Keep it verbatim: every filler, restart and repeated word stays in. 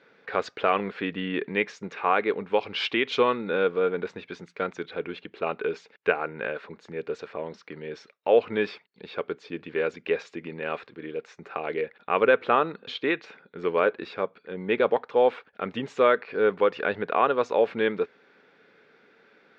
Planung für die nächsten Tage und Wochen steht schon, äh, weil wenn das nicht bis ins ganze Detail durchgeplant ist, dann äh, funktioniert das erfahrungsgemäß auch nicht. Ich habe jetzt hier diverse Gäste genervt über die letzten Tage, aber der Plan steht soweit. Ich habe äh, mega Bock drauf. Am Dienstag äh, wollte ich eigentlich mit Arne was aufnehmen. Das